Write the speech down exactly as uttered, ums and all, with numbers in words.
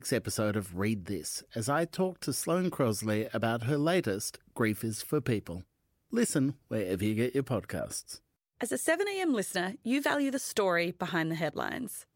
This episode of Read This, as I talk to Sloane Crosley about her latest, Grief is for People. Listen wherever you get your podcasts. As a seven a m listener, you value the story behind the headlines.